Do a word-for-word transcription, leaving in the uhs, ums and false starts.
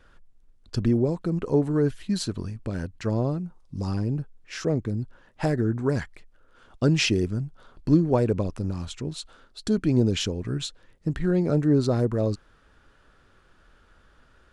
to be welcomed over effusively by a drawn, lined, shrunken, haggard wreck, unshaven, blue-white about the nostrils, stooping in the shoulders, and peering under his eyebrows